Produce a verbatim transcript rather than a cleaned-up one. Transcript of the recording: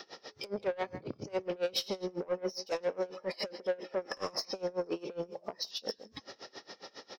Indirect examination, one is generally prohibited from asking a leading question.